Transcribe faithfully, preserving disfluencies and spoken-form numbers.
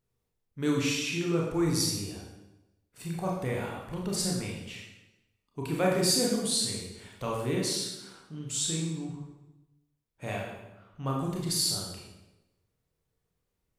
Meu estilo é poesia. Finco a terra, planto a semente. O que vai crescer não sei. Talvez um seio nu. É, uma gota de sangue.